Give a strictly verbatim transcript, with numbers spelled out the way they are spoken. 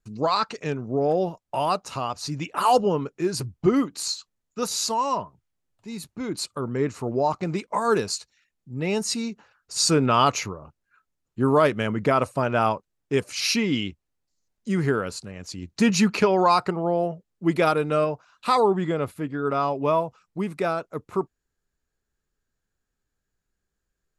Rock and Roll Autopsy. The album is Boots. The song, These Boots Are Made for Walking. The artist, Nancy Sinatra. You're right, man. We got to find out if she, you hear us, Nancy, did you kill rock and roll? We got to know. How are we going to figure it out? Well, we've got a per-